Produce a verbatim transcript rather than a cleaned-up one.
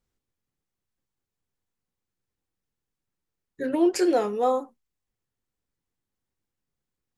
人工智能吗？